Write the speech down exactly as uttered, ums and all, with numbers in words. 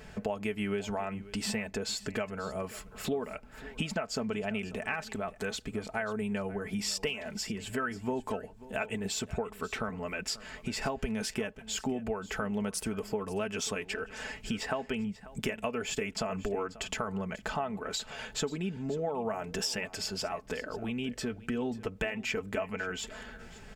I'll give you is Ron DeSantis, the governor of Florida. He's not somebody I needed to ask about this because I already know where he stands. He is very vocal in his support for term limits. He's helping us get school board term limits through the Florida legislature. He's helping get other states on board to term limit Congress. So we need more Ron DeSantis's out there. We need to build the bench of governors